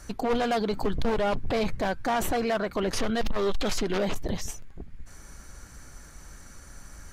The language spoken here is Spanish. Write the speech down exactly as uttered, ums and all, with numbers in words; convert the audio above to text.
Vincula la agricultura, pesca, caza y la recolección de productos silvestres.